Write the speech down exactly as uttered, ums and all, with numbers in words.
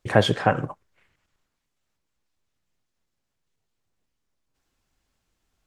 开始看了。